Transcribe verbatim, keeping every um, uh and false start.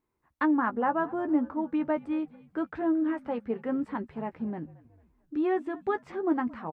आं माब्लाबाबो नोंखौ बेबादि गोख्रों हास्थायफेरगोन सानफेराखैमोन। बियो जोबोद सोमोनांथाव।